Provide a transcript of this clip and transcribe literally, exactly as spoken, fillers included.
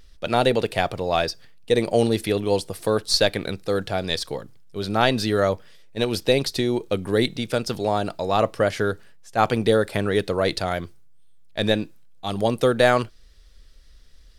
but not able to capitalize, getting only field goals the first, second, and third time they scored. It was nine zero, and it was thanks to a great defensive line, a lot of pressure, stopping Derrick Henry at the right time. And then on one third down,